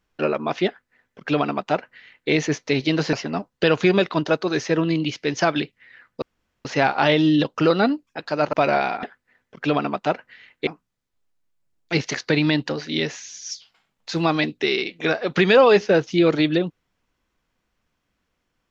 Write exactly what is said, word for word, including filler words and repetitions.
a la mafia, porque lo van a matar, es este, yéndose hacia, ¿no? Pero firma el contrato de ser un indispensable. O sea, a él lo clonan a cada para, porque lo van a matar. Eh, este experimentos y es sumamente, gra- primero es así horrible,